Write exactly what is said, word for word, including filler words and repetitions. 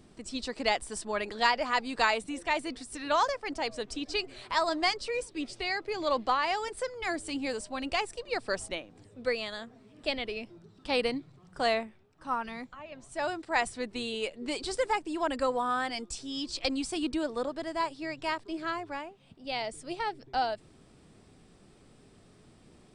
The teacher cadets this morning. Glad to have you guys. These guys interested in all different types of teaching, elementary, speech therapy, a little bio, and some nursing here this morning. Guys, give me your first name. Brianna. Kennedy. Caden. Claire. Connor. I am so impressed with the, the just the fact that you want to go on and teach, and you say you do a little bit of that here at Gaffney High, right? Yes, we have uh,